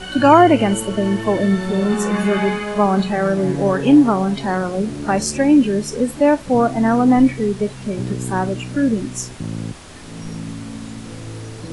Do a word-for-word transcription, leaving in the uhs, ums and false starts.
To guard against the baneful influence exerted voluntarily or involuntarily by strangers is therefore an elementary dictate of savage prudence.